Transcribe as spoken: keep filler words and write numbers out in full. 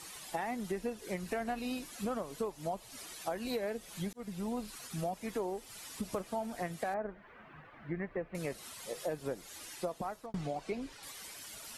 and this is internally, no, no, so earlier you could use Mockito to perform entire unit testing as, as well. So apart from mocking,